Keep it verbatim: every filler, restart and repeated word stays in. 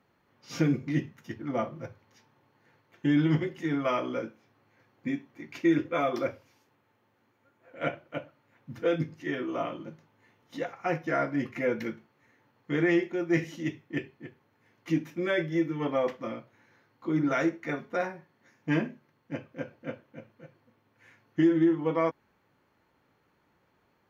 संगीत के लालच, फिल्म के लालच, नित्य के लालच, धन के लालच, क्या क्या नहीं कह देते। मेरे ही को देखिए कितना गीत बनाता, कोई लाइक करता है, है? फिर भी बना